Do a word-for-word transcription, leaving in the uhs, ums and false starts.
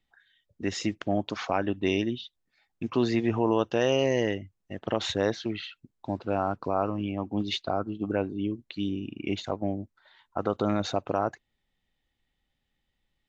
desse ponto falho deles. Inclusive rolou até é, processos contra a Claro em alguns estados do Brasil que estavam adotando essa prática.